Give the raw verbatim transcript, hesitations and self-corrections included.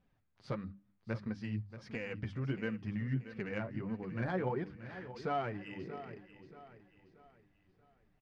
som, hvad skal man sige, skal beslutte, hvem de nye skal være i ungerådet. Men her i år et, så... Øh,